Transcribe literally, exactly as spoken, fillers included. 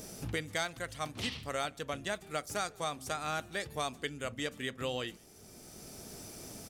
เป็นการกระทำผิดพระราชบัญญัติรักษาความสะอาดและความเป็นระเบียบเรียบร้อย